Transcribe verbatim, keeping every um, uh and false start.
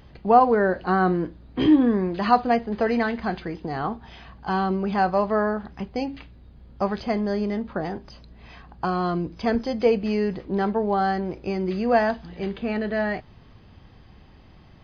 Well, we're um, the House of Knights in thirty-nine countries now. Um, we have over, I think, over ten million in print. Um, Tempted debuted number one in the U S, in Canada,